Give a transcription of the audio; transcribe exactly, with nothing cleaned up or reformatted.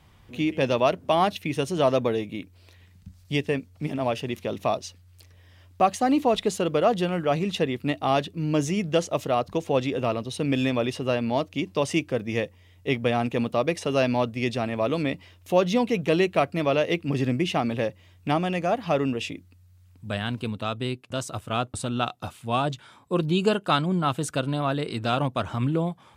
की पैदावार पाँच फ़ीसद से ज़्यादा बढ़ेगी। ये थे मियां नवाज शरीफ के अल्फाज। पाकिस्तानी फ़ौज के सरबराह जनरल राहील शरीफ ने आज मज़ीद दस अफराद को फ़ौजी अदालतों से मिलने वाली सज़ाए मौत की तौसीक कर दी है। एक बयान के मुताबिक सज़ाए मौत दिए जाने वालों में फ़ौजियों के गले काटने वाला एक मुजरिम भी शामिल है। नामानिगार हारून रशीद। बयान के मुताबिक दस अफराद मुसल्लह अफवाज और दीगर कानून नाफिज करने वाले इदारों पर हमलों,